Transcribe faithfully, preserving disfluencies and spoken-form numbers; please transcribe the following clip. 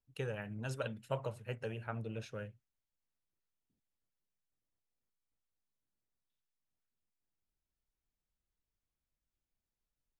كده يعني الناس بقت بتفكر في الحتة دي الحمد لله شوية.